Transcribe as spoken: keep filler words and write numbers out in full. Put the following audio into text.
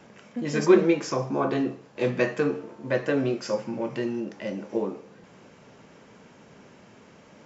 It's a good mix of modern, a better better mix of modern and old.